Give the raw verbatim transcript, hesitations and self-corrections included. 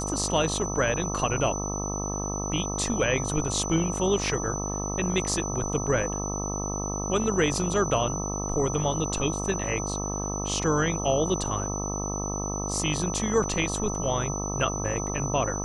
the slice of bread and cut it up. Beat two eggs with a spoonful of sugar and mix it with the bread. When the raisins are done, pour them on the toast and eggs, stirring all the time. Season to your taste with wine, nutmeg, and butter.